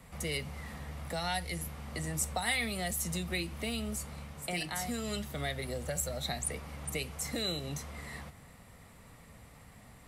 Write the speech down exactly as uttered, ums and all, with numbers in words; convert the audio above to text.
God is, is inspiring us to do great things. Stay and tuned I, for my videos. That's what I was trying to say. Stay tuned.